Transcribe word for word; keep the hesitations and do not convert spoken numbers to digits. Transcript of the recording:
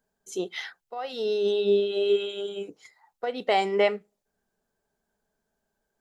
Sì, poi poi dipende.